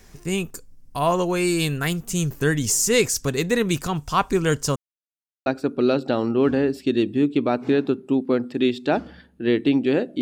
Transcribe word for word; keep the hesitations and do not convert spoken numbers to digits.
I think all the way in nineteen thirty-six, but it didn't become popular till lakh से plus download है। इसकी review की बात करें तो two point three star rating जो है